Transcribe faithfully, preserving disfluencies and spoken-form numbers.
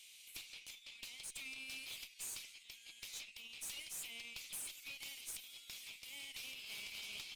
streets, she needs to say, sorry that it's so that it